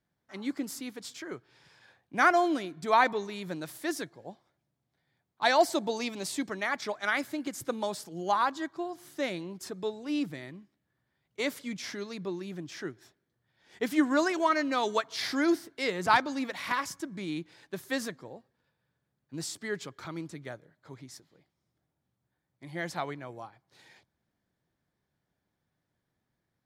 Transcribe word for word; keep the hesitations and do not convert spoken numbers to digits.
And you can see if it's true. Not only do I believe in the physical, I also believe in the supernatural, and I think it's the most logical thing to believe in if you truly believe in truth. If you really want to know what truth is, I believe it has to be the physical and the spiritual coming together cohesively. And here's how we know why.